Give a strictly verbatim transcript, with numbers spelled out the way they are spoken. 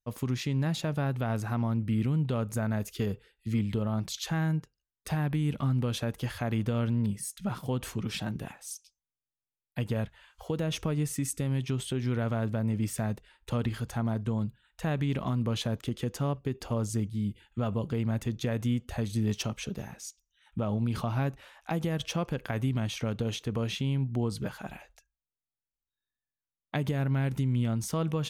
فروشی نشود و از همان بیرون داد زند که ویلدورانت چند، تعبیر آن باشد که خریدار نیست و خود فروشنده است. اگر خودش پای سیستم جستجو رود و نویسد تاریخ تمدن، تعبیر آن باشد که کتاب به تازگی و با قیمت جدید تجدید چاپ شده است و او می‌خواهد اگر چاپ قدیمش را داشته باشیم بز بخرد. اگر مردی میان سال باشد